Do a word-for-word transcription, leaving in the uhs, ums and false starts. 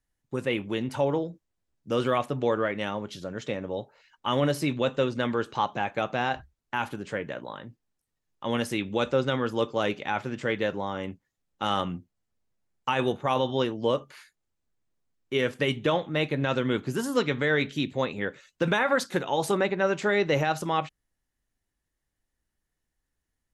with a win total. Those are off the board right now, which is understandable. I want to see what those numbers pop back up at after the trade deadline. I want to see what those numbers look like after the trade deadline. Um, I will probably look if they don't make another move, because this is like a very key point here. The Mavericks could also make another trade. They have some options.